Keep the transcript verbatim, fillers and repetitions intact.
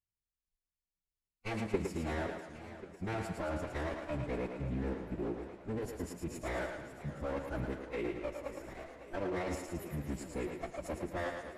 As you can see here, mouse bars are embedded in your video. This is the star and four hundred A of otherwise it can display a specifier